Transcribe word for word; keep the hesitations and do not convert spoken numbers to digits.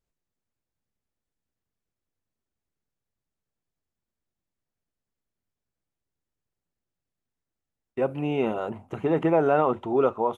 يا ابني انت كده كده اللي انا قلته لك هو